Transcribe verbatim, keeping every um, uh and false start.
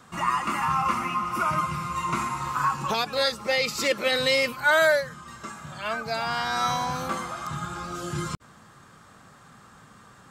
Hop in a spaceship and leave Earth. I'm gone.